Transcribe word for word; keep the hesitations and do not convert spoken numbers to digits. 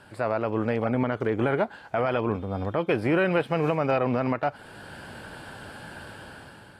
It's available ఉన్నాయి. ఇవన్నీ మనకు రెగ్యులర్గా అవైలబుల్ ఉంటుంది అనమాట. ఓకే, జీరో ఇన్వెస్ట్మెంట్ కూడా మన దగ్గర ఉందన్నమాట.